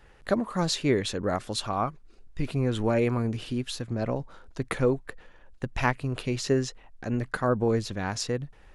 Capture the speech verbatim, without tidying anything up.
"Come across here," said Raffles Haw, picking his way among the heaps of metal, the coke, the packing cases, and the carboys of acid.